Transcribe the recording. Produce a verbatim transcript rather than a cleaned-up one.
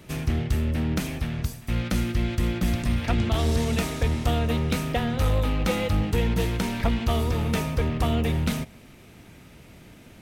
Come on, everybody, get down, get with it. Come on.